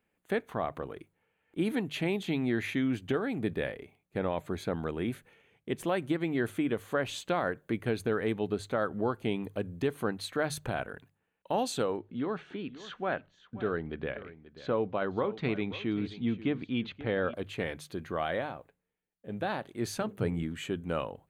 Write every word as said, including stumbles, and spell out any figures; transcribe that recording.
fit properly. Even changing your shoes during the day can offer some relief. It's like giving your feet a fresh start because they're able to start working a different stress pattern. Also, your feet sweat during the day, so by rotating shoes, you give each pair a chance to dry out. And that is something you should know.